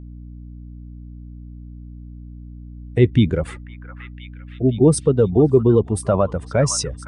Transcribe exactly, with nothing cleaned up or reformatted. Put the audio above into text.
Эпиграф. У Господа Бога было пустовато в кассе,